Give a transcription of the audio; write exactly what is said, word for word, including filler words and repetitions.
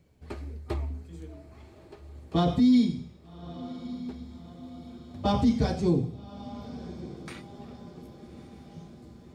Papi, Papi Kadjo.